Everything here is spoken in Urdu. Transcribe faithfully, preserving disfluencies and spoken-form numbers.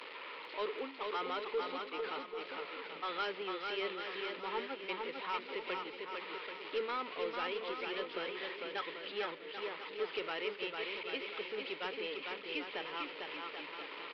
اور ان مقامات کو دیکھا مغازی سیر محمد بن اسحاق سے پڑھی، امام اوزاعی کی سیرت پر نقل کیا، اس کے بارے میں اس قسم کی باتیں کس طرح